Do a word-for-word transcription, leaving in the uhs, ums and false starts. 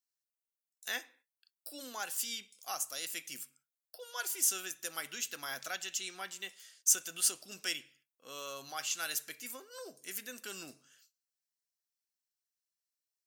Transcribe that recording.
E? Cum ar fi asta, efectiv? Cum ar fi să vezi, te mai duci, te mai atrage acea imagine, să te duci să cumperi uh, mașina respectivă? Nu, evident că nu.